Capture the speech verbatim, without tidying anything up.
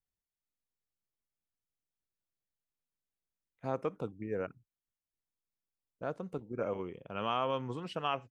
ها طنطا كبيرة. لا طنطا كبيرة قوي، انا ما ما اظنش انا اعرف